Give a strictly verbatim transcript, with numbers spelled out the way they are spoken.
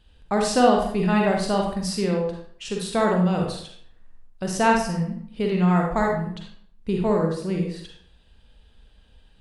Our self behind our self concealed should startle most. Assassin hid in our apartment, be horror's least.